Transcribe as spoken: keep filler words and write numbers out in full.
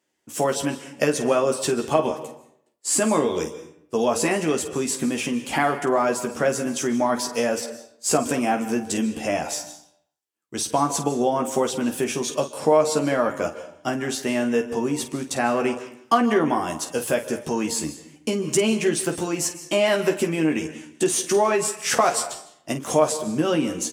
enforcement as well as to the public. Similarly, the Los Angeles Police Commission characterized the president's remarks as something out of the dim past. Responsible law enforcement officials across America understand that police brutality undermines effective policing, endangers the police and the community, destroys trust, and costs millions